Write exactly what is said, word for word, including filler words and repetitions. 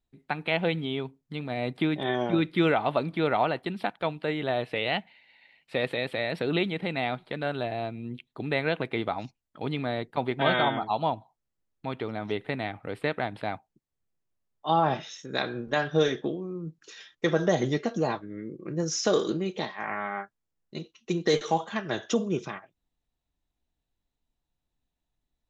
tăng ca hơi nhiều, nhưng mà chưa chưa À, chưa rõ, vẫn chưa rõ là chính sách công ty là sẽ sẽ sẽ sẽ xử lý như thế nào, cho nên là cũng đang rất là kỳ vọng. Ủa nhưng mà công việc mới của ông là à, ổn không? Môi trường làm việc thế nào, rồi sếp làm sao? ôi, đang, đang hơi cũng cái vấn đề như cắt giảm nhân sự với cả những kinh tế khó khăn là chung thì phải.